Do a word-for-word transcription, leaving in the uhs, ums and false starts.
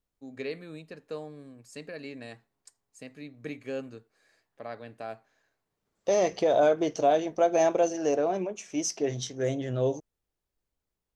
o Grêmio e o Inter estão sempre ali, né? Sempre brigando pra aguentar. É que a arbitragem para ganhar Brasileirão é muito difícil que a gente ganhe de novo.